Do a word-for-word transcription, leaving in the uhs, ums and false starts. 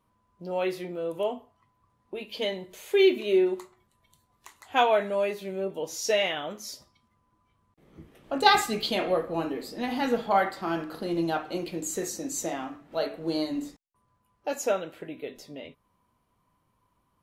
noise removal. We can preview how our noise removal sounds. Audacity can't work wonders, and it has a hard time cleaning up inconsistent sound like wind. That sounded pretty good to me.